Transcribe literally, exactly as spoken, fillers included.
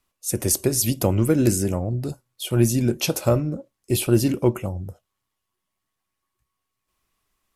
Cette espèce vit en Nouvelle-Zélande, sur les îles Chatham et sur les îles Auckland.